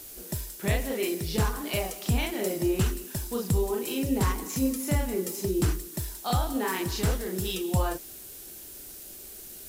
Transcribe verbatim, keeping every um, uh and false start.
President John F. Kennedy was born in nineteen seventeen. Of nine children, he was